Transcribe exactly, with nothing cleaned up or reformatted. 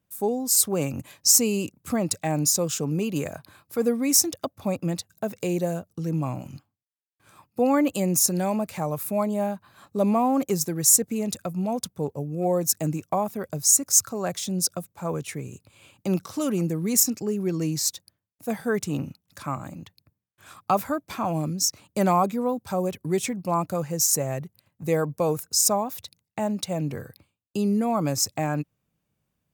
full swing. See print and social media for the recent appointment of Ada Limon. Born in Sonoma, California, Limon is the recipient of multiple awards and the author of six collections of poetry, including the recently released The Hurting Kind. Of her poems, inaugural poet Richard Blanco has said, they're both soft and tender, enormous and